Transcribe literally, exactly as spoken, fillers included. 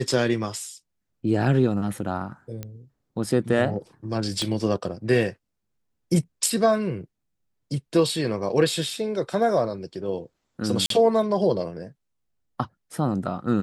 めちゃあります。いや、あるよな、そら。うん。教えて。もう、マジ地元だから。で、一番行ってほしいのが、俺出身が神奈川なんだけど、そのうん。湘南の方なのね。あ、そうなんだ。うん。